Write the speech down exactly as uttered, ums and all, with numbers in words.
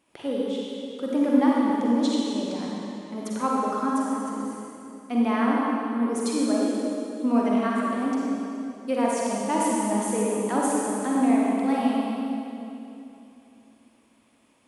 Paige could think of nothing but the mischief he had done and its probable consequences. And now, when it was too late, he more than half repented, yet as to confessing and thus saving Elsie from unmerited blame,